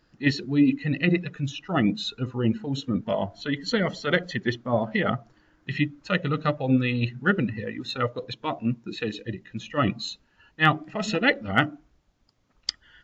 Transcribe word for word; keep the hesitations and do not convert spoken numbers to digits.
is we can edit the constraints of reinforcement bar. So you can see I've selected this bar here. If you take a look up on the ribbon here, you'll see I've got this button that says edit constraints. Now, if I select that,